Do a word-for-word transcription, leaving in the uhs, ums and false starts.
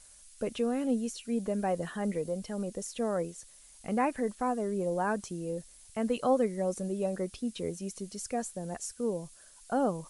But Joanna used to read them by the hundred and tell me the stories, and I've heard Father read aloud to you, and the older girls and the younger teachers used to discuss them at school. Oh,